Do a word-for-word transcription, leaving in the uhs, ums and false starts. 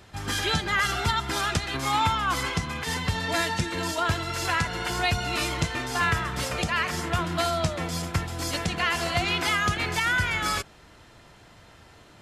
You're not welcome anymore. Weren't you the one who tried to break me with the fire? You think I'd crumble? You think I'd lay down and die on?